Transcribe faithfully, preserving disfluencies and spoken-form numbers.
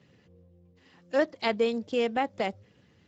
Öt edénykébe tett